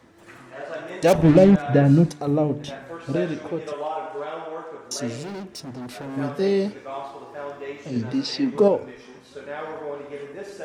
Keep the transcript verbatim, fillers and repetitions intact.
Double life, they are not allowed. Re-record. This is it, and then from there, and this you go. So now we're going to get in this